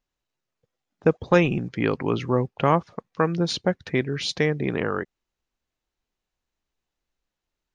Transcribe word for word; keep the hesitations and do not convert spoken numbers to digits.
The playing field was roped off from the spectators' standing area.